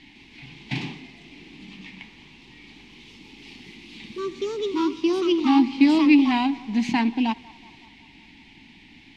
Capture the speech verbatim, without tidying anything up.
Now here we have, now here we have the sample.